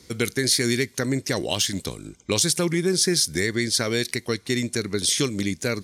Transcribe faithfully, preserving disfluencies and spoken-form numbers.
Advertencia directamente a Washington. Los estadounidenses deben saber que cualquier intervención militar